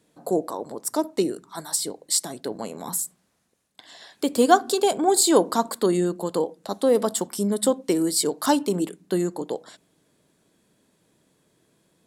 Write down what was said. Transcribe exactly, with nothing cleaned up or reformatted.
効果を持つかっていう話をしたいと思います。で、手書きで文字を書くということ、例えば貯金の貯っていう字を書いてみるということ。